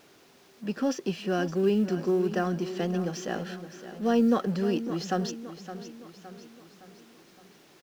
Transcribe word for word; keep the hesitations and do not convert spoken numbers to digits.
Because if you are going to go down defending yourself, why not do it with some